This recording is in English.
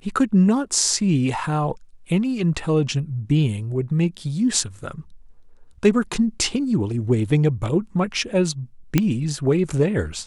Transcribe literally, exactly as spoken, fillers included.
He could not see how any intelligent being would make use of them. They were continually waving about, much as bees wave theirs.